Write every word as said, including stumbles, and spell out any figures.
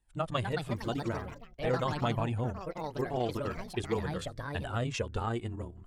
Not my head from bloody ground, bear not my body home, for all the earth is Roman earth, and I shall die in Rome.